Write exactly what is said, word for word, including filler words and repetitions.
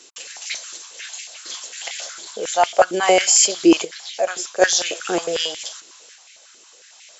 Западная Сибирь. Расскажи о ней.